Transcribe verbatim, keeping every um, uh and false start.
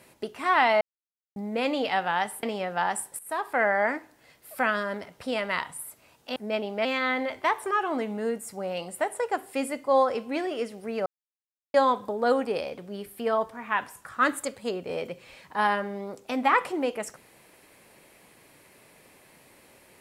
because many of us, many of us suffer from P M S. And many, man, that's not only mood swings, that's like a physical, it really is real. We feel bloated, we feel perhaps constipated, um, and that can make us